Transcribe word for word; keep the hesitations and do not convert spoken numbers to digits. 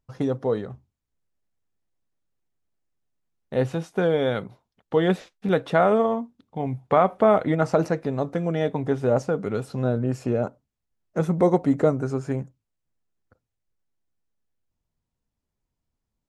Ají de pollo. Es este pollo deshilachado con papa y una salsa que no tengo ni idea con qué se hace, pero es una delicia. Es un poco picante, eso sí.